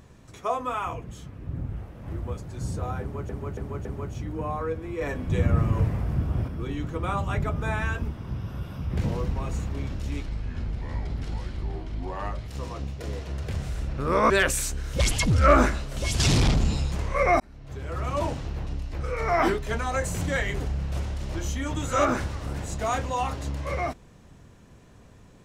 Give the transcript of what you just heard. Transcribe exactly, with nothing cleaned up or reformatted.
Come out! You must decide what, what, what, what you are in the end, Darrow. Will you come out like a man? Or must we dig you out like a rat from a cage? Uh, this! Darrow? You cannot escape! The shield is up! Sky blocked!